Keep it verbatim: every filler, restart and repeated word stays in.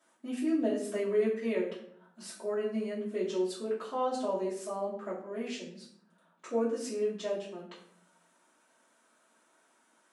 In a few minutes they reappeared, escorting the individuals who had caused all these solemn preparations toward the seat of judgment.